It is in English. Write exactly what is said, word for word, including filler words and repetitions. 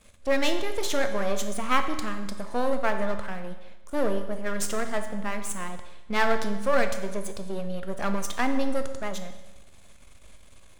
The remainder of the short voyage was a happy time to the whole of our little party, Chloe, with her restored husband by her side, now looking forward to the visit to Viamede with almost unmingled pleasure.